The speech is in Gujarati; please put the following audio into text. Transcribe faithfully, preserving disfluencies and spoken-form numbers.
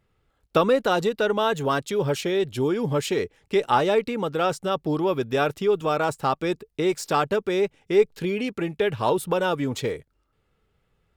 તમે તાજેતરમાં જ વાંચ્યું હશે, જોયું હશે કે આઈઆઈટી મદ્રાસના પૂર્વ વિદ્યાર્થીઓ દ્વારા સ્થાપિત એક સ્ટાર્ટઅપે એક થ્રીડી પ્રિન્ટેડ હાઉસ બનાવ્યું છે.